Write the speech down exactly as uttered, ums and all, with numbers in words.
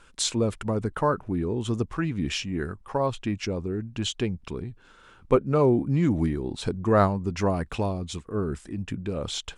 left by the cartwheels of the previous year crossed each other distinctly, but no new wheels had ground the dry clods of earth into dust.